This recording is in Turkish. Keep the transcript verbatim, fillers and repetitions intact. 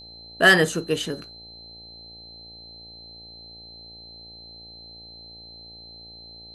Ben de çok yaşadım.